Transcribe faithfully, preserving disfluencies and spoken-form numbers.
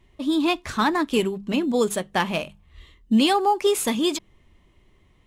नहीं है खाना के रूप में बोल सकता है। नियमों की सही